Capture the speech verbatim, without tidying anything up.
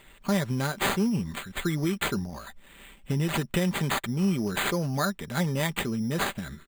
I have not seen him for three weeks or more, and his attentions to me were so marked I naturally missed them.